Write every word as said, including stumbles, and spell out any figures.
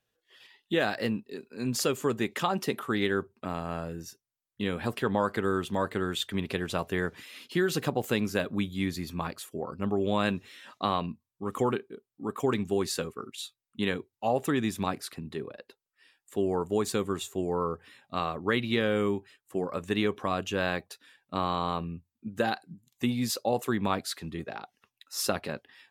Yeah, and and so for the content creator, uh, you know, healthcare marketers, marketers, communicators out there, here's a couple things that we use these mics for. Number one, um, record, recording voiceovers. You know, all three of these mics can do it. For voiceovers, for uh, radio, for a video project, um, that these all three mics can do that. Second,